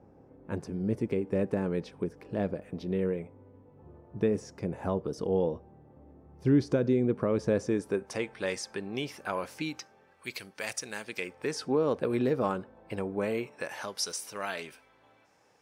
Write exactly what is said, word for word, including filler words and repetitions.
and to mitigate their damage with clever engineering. This can help us all. Through studying the processes that take place beneath our feet, we can better navigate this world that we live on in a way that helps us thrive.